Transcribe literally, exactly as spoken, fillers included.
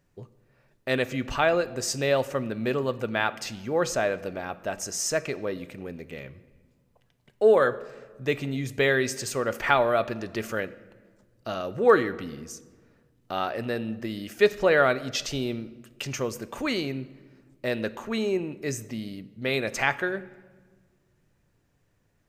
And if you pilot the snail from the middle of the map to your side of the map, that's the second way you can win the game. Or they can use berries to sort of power up into different uh, warrior bees. Uh, and then the fifth player on each team controls the queen, and the queen is the main attacker.